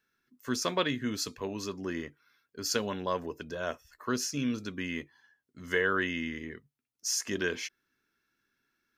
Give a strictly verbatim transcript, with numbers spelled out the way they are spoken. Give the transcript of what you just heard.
for somebody who supposedly is so in love with death, Chris seems to be very skittish.